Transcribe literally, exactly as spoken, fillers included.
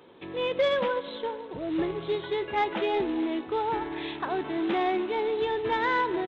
你对我说，我们只是擦肩而过，好的男人有那么